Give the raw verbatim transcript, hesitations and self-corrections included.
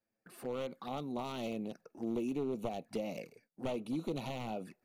for it online later that day. Like, you can have